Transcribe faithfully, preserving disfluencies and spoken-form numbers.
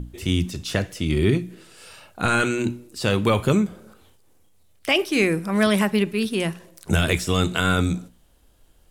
to you to chat to you. Um, so welcome. Thank you. I'm really happy to be here. No, excellent. Um,